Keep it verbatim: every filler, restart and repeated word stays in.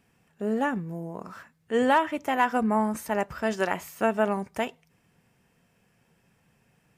L'amour. L'heure est à la romance à l'approche de la Saint-Valentin.